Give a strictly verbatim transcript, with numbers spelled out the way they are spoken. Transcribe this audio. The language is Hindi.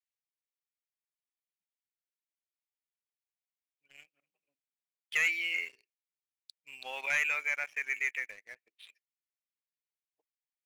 हुँ, क्या ये मोबाइल वगैरह से रिलेटेड है क्या कुछ?